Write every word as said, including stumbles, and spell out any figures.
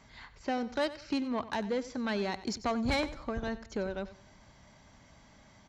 саундтрек к фильму одесса моя исполняет хор актеров